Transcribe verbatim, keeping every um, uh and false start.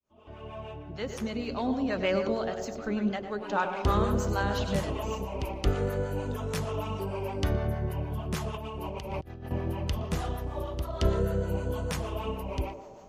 This MIDI only available at supreme network dot com slash midis.